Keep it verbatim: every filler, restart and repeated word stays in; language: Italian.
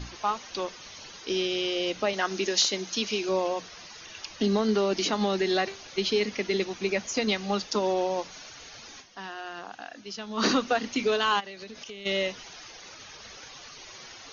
fatto, e poi in ambito scientifico il mondo, diciamo, della ricerca e delle pubblicazioni è molto eh, diciamo particolare, perché